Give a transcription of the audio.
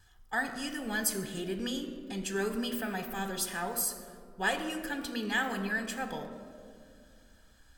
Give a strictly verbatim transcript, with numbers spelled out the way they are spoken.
Aren't you the ones who hated me and drove me from my father's house? Why do you come to me now when you're in trouble?"